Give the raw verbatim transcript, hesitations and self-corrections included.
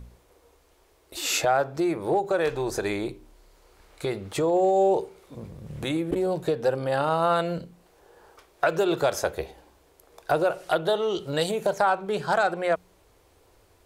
शादी वो करे दूसरी कि जो बीवियों के दरमियान अदल कर सके। अगर अदल नहीं कर सकता आदमी, हर आदमी